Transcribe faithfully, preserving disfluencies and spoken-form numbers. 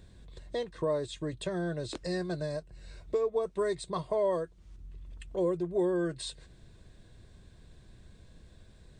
and Christ's return is imminent. But what breaks my heart are the words